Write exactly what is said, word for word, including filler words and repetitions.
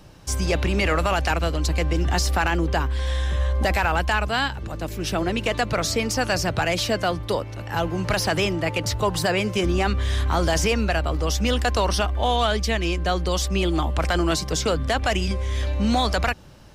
I a primera hora de la tarda doncs, aquest vent es farà notar. De cara a la tarda pot afluixar una miqueta, però sense desaparèixer del tot. Algun precedent d'aquests cops de vent teníem al desembre del dos mil catorze o al gener del dos mil nou. Per tant, una situació de perill, molta precaució.